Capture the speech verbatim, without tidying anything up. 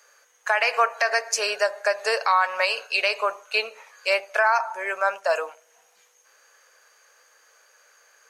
கடைகொட்டகச் செய்தக்கது ஆண்மை இடைகொட்கின் ஏற்றா விழுமம் தரும்.